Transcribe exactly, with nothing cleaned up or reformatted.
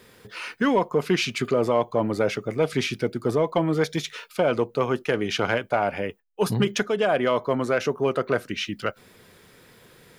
Jó, akkor frissítsük le az alkalmazásokat. Lefrissítettük az alkalmazást, és feldobta, hogy kevés a tárhely. Azt hmm. még csak a gyári alkalmazások voltak lefrissítve.